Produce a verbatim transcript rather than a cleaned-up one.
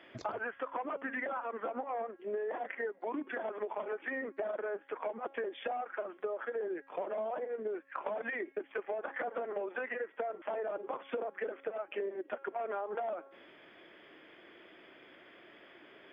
از استقامت دیگه همزمان یک گروهی از مخالفین در استقامت شرق از داخل خانه‌های خالی استفاده کردن، موضع گرفتن، فایر انباخت صورت گرفته که تقریبا حمله